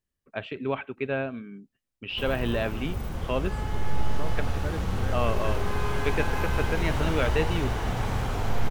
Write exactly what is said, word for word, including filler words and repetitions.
بقى شيء لوحده كده، م- مش شبه اللي قبليه خالص. الموضوع كان كان مختلف اه تماما. اه فكرة فكرة في تانية ثانوي واعدادي